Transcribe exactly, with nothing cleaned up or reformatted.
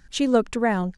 She looked around.